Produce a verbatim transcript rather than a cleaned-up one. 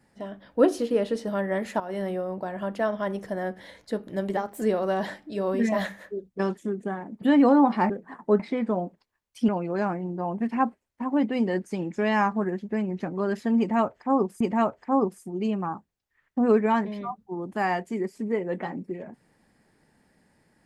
我其实也是喜欢人少一点的游泳馆，然后这样的话你可能就能比较自由的游一下，比较自在。我觉得游泳还是我是一种挺种有氧运动，就是它它会对你的颈椎啊，或者是对你整个的身体，它有它会有它有它会有浮力嘛，它会有一种让你漂浮在自己的世界里的感觉。